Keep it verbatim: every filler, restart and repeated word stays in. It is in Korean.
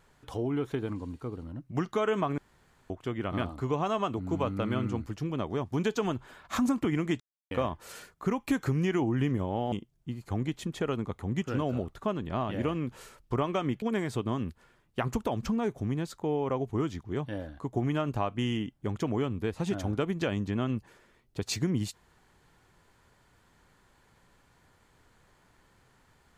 더 올렸어야 되는 겁니까 그러면은? 물가를 막는 목적이라면 아. 그거 하나만 놓고 음. 봤다면 좀 불충분하고요. 문제점은 항상 또 이런 게 있으니까 예. 그렇게 금리를 올리면 이게 경기 침체라든가 경기 둔화 오면 어떡하느냐 예. 이런 불안감이 은행에서는 양쪽 다 엄청나게 고민했을 거라고 보여지고요. 예. 그 고민한 답이 영 점 오였는데 사실 정답인지 아닌지는 지금 이